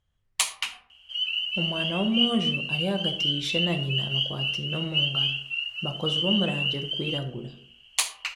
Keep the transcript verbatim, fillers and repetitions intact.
Omwana w'omwojo ari ahagati y'ishe na nyina bakwataine omu ngaro bakozirwe omu rangi erikwiragura.